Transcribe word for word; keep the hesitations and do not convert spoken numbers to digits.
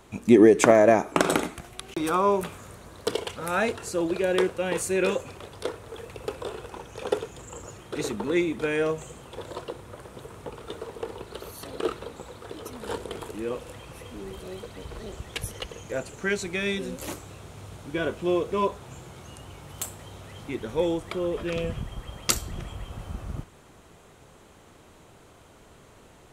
get ready to try it out. Y'all, alright, so we got everything set up. It's your bleed valve. Yep. Got the pressure gauge. We got it plugged up. Get the hose plugged in.